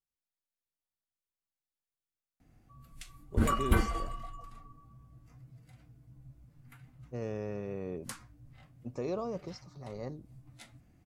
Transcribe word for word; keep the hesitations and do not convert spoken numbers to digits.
آه... انت ايه رأيك يا اسطى في العيال